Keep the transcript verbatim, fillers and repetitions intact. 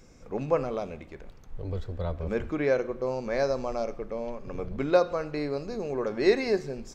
ரொம்ப நல்லா நடிக்கிறார், ரொம்ப சூப்பராக. மெர்க்குரியாக இருக்கட்டும், மேதமானா இருக்கட்டும், நம்ம பில்லா பாண்டி வந்து இவங்களோட வேரியேஷன்ஸ்